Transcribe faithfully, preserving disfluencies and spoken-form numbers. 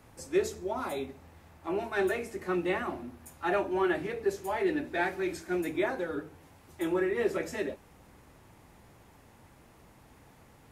It's this wide. I want my legs to come down. I don't want a hip this wide and the back legs come together. And what it is, like I said,